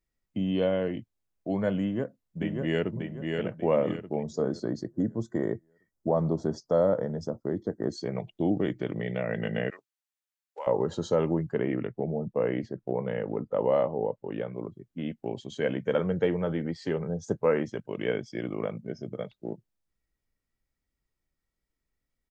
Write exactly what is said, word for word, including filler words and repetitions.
y hay una liga de invierno, de invierno la cual consta de seis equipos que cuando se está en esa fecha, que es en octubre y termina en enero, wow, eso es algo increíble, cómo el país se pone vuelta abajo apoyando los equipos, o sea, literalmente hay una división en este país, se podría decir, durante ese transcurso.